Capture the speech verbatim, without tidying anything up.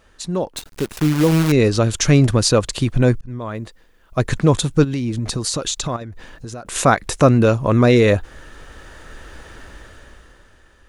It's not that through long years I have trained myself to keep an open mind. I could not have believed until such time as that fact thunder on my ear.